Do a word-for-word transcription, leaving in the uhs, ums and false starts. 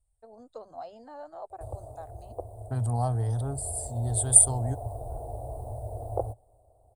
Pregunto, ¿no hay nada nuevo para contarme? Pero a ver, si eso es obvio.